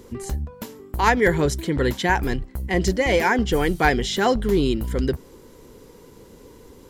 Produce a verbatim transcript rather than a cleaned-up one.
I'm your host, Kimberly Chapman, and today I'm joined by Michelle Green from the